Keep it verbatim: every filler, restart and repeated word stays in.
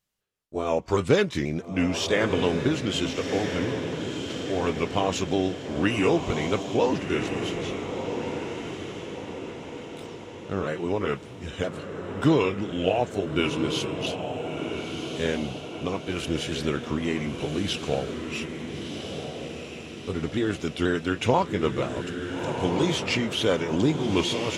while preventing new standalone businesses to open or the possible reopening of closed businesses. All right, we want to have good, lawful businesses and not businesses that are creating police calls. But it appears that they're, they're talking about, a police chief said illegal massage